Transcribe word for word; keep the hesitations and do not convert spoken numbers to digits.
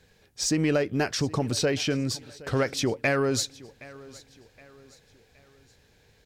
Simulate natural conversations, correct your errors.